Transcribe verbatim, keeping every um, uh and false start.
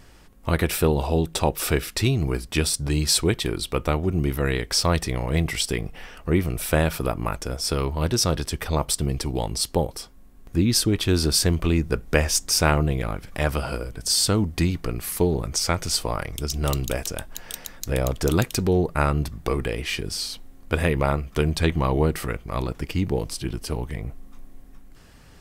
I could fill a whole top fifteen with just these switches, but that wouldn't be very exciting or interesting, or even fair for that matter, so I decided to collapse them into one spot. These switches are simply the best sounding I've ever heard. It's so deep and full and satisfying, there's none better. They are delectable and bodacious. But hey man, don't take my word for it, I'll let the keyboards do the talking.